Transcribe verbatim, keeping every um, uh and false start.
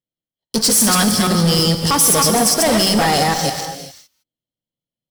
It's just non-humanly possible. So that's what I mean by